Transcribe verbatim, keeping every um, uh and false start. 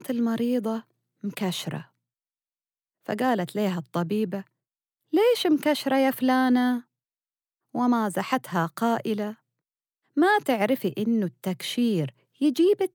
المريضة مكشرة، فقالت ليها الطبيبة: ليش مكشرة يا فلانة؟ ومازحتها قائلة: ما تعرفي إنه التكشير يجيب